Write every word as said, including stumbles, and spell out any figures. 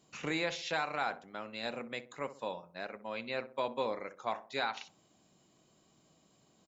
Tria siarad mewn i'r meicroffon er mwyn i'r bobl recordio allan.